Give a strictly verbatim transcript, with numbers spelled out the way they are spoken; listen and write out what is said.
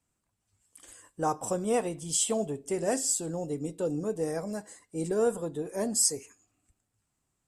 La première édition de Télès selon des méthodes modernes est l'œuvre de N-C.